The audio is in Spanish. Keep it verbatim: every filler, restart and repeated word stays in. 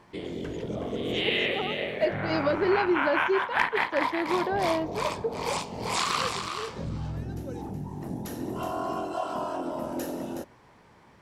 ¿Estuvimos en la misma cita? ¿Estás seguro de eso?